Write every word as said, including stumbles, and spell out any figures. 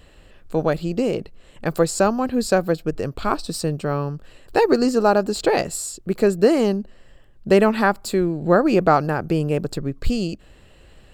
for what he did. And for someone who suffers with imposter syndrome, that relieves a lot of the stress, because then they don't have to worry about not being able to repeat.